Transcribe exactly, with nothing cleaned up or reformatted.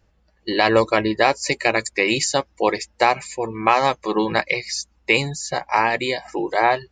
La localidad se caracteriza por estar formada por una extensa área rural.